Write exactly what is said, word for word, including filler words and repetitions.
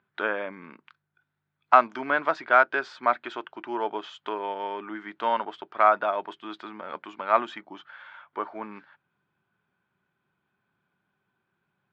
Ε, αν δούμε βασικά τις μάρκες haute couture όπως το Louis Vuitton, όπως το Prada, όπως τους, τους μεγάλους οίκους που έχουν